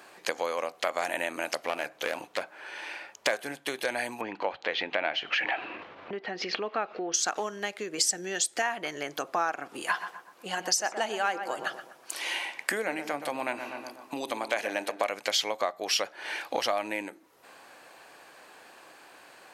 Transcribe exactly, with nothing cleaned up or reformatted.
Sitten voi odottaa vähän enemmän näitä planeettoja, mutta täytyy nyt tyytyä näihin muihin kohteisiin tänä syksynä. Nythän siis lokakuussa on näkyvissä myös tähdenlentoparvia, ihan tässä lähiaikoina. Kyllä niitä on tuommoinen muutama tähdenlentoparvi tässä lokakuussa. Osa on niin